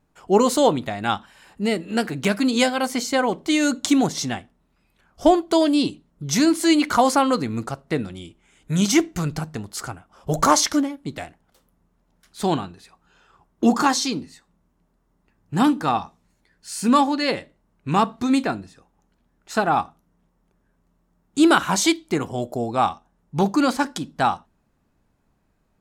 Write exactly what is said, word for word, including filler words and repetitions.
下ろそうみたいな、ね、なんか逆に嫌がらせしてやろうっていう気もしない。本当に純粋にカオサンロードに向かってんのに、にじゅっぷん経ってもつかない。おかしくねみたいな。そうなんですよ。おかしいんですよ。なんか、スマホでマップ見たんですよ。そしたら、今走ってる方向が、僕のさっき言った、